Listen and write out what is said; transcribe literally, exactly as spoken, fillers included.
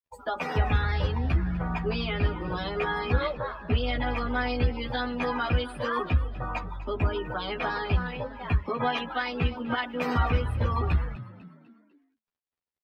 Stop your mind. Me and no go my mind. Me and no go mind if you sample my waist too. Oh boy, fine, fine. Oh boy, fine. You could bad do my waist too.